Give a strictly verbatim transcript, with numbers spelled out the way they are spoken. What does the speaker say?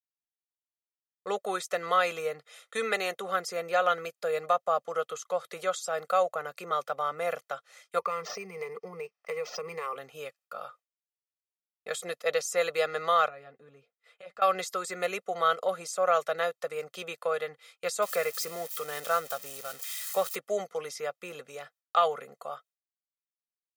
Lukuisten mailien, kymmenien tuhansien jalan mittojen vapaa pudotus kohti jossain kaukana kimaltavaa merta, joka on sininen uni ja jossa minä olen hiekkaa. Jos nyt edes selviämme maarajan yli, ehkä onnistuisimme lipumaan ohi soralta näyttävien kivikoiden ja sokeriksi muuttuneen rantaviivan kohti pumpulisia pilviä, aurinkoa.